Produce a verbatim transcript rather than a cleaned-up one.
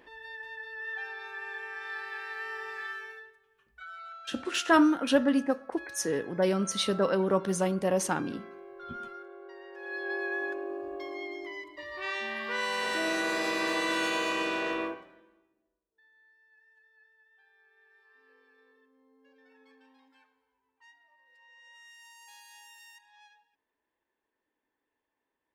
Przypuszczam, że byli to kupcy udający się do Europy za interesami.